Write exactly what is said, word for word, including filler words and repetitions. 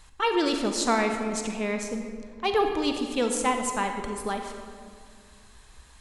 I really feel sorry for Mister Harrison. I don't believe he feels satisfied with his life.